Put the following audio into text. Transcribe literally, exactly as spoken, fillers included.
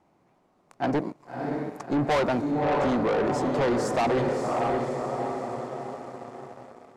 And the important keyword is case study.